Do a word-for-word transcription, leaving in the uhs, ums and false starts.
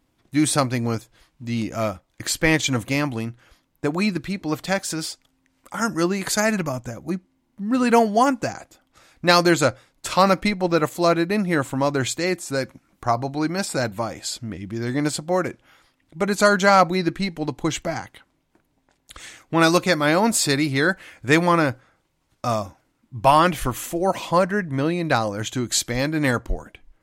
do something with the uh, expansion of gambling that we, the people of Texas, aren't really excited about that. We really don't want that. Now, there's a ton of people that are flooded in here from other states that probably miss that vice. Maybe they're going to support it. But it's our job, we the people, to push back. When I look at my own city here, they want to uh, bond for four hundred million dollars to expand an airport.